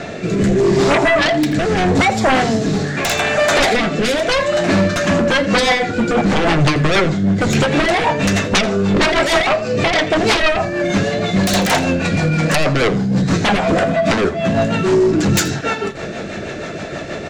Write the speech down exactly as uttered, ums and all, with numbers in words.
That's one. Blue. Blue.